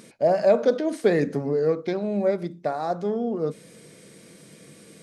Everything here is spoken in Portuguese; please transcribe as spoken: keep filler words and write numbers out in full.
É, é o que eu tenho feito. Eu tenho evitado, eu